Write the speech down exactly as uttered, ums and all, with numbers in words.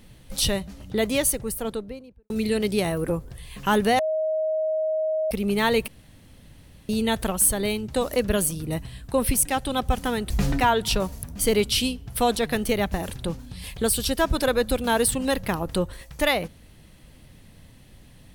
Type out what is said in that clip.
La D I A ha sequestrato beni per un milione di euro. Alverno, criminale tra Salento e Brasile. Confiscato un appartamento. Calcio, Serie C, Foggia cantiere aperto. La società potrebbe tornare sul mercato. tre